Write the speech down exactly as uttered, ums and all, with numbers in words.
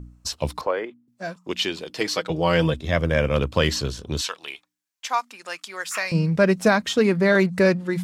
of clay, yeah. which is, it tastes like a wine like you haven't had at other places. And it's certainly chalky, like you were saying, but it's actually a very good